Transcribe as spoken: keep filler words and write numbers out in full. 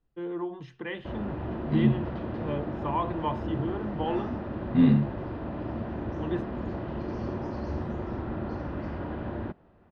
rumsprechen, denen äh, sagen, was sie hören wollen. Hm. Und es